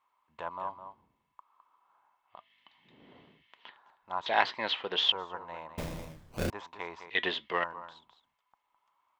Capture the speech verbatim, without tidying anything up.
demo. Now it's asking us for the server name. In this case, it is Burns.